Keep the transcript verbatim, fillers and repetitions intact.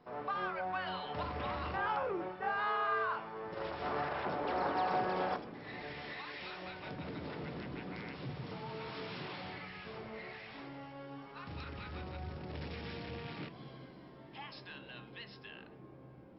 Fire at will! No! Stop! Hasta la vista.